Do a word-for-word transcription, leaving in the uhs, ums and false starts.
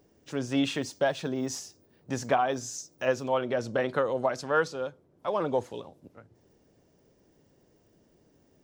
transition specialist disguised as an oil and gas banker or vice versa, I want to go full on. Right?